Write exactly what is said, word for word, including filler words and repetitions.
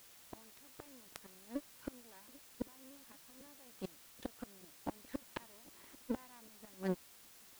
अन्थोब बायनो सानो होनब्ला बायनो हाथावना बायदि रोखोमनि अन्थोब आरो बारा मोजां मोन